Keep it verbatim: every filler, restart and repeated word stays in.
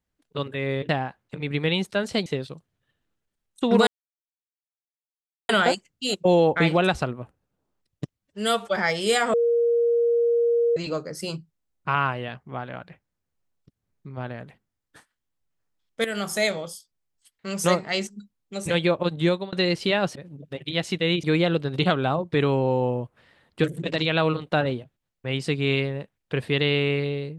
donde, o sea, en mi primera instancia hice eso. Bueno, ahí sí. O ahí igual sí. La salva. No, pues ahí a digo que sí. Ah, ya, vale, vale. Vale, vale. Pero no sé vos. No sé, No, ahí sí, no no, sé. yo, yo como te decía, o sea, ella sí te dice, yo ya lo tendría hablado, pero yo respetaría la voluntad de ella. Me dice que prefiere